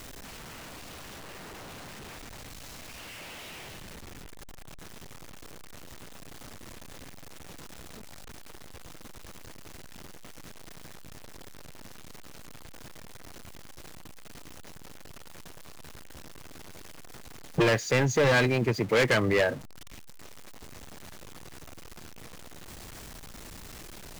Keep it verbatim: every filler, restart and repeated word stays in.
La esencia de alguien que sí puede cambiar.